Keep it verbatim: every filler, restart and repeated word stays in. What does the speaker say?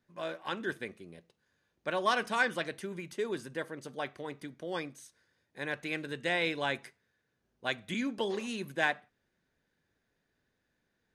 uh, underthinking it. But a lot of times, like, a two v two is the difference of, like, zero point two points. And at the end of the day, like, like, do you believe that